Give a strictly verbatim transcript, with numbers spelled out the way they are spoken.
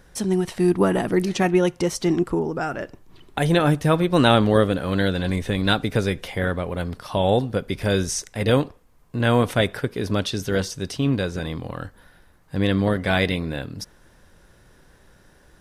something with food, whatever? Do you try to be like distant and cool about it? I, you know, I tell people now I'm more of an owner than anything, not because I care about what I'm called, but because I don't know if I cook as much as the rest of the team does anymore. I mean, I'm more guiding them.